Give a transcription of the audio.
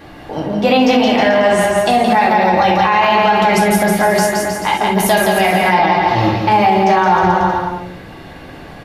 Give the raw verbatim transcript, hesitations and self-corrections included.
Getting to meet her was incredible. Like, I loved her since the first episode of American Idol. And, um,